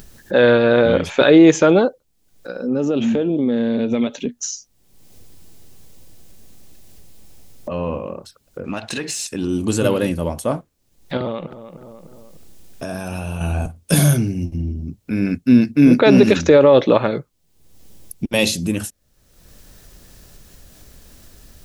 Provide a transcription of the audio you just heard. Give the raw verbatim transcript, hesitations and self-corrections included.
آه، ماشي. في اي سنة آه، نزل مم. فيلم ذا ماتريكس؟ اه ماتريكس الجزء الاولاني طبعا صح. اه آه... م- م- م- ممكن اديك م. اختيارات لو حابب. ماشي اديني